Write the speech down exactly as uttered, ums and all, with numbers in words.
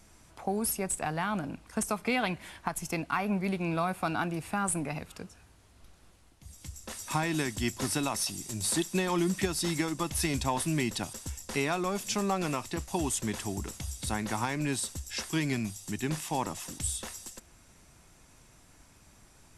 Pros jetzt erlernen? Christoph Gehring hat sich den eigenwilligen Läufern an die Fersen geheftet. Haile Gebrselassie, in Sydney Olympiasieger über zehntausend Meter. Er läuft schon lange nach der Pose-Methode. Sein Geheimnis: Springen mit dem Vorderfuß.